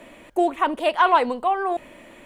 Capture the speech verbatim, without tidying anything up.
กูทำเค้กอร่อยมึงก็รู้